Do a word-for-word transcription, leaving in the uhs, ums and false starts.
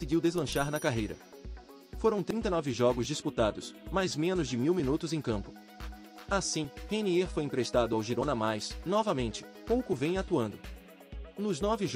conseguiu deslanchar na carreira. Foram trinta e nove jogos disputados, mais menos de mil minutos em campo. Assim, Renier foi emprestado ao Girona, mas, novamente, pouco vem atuando. Nos nove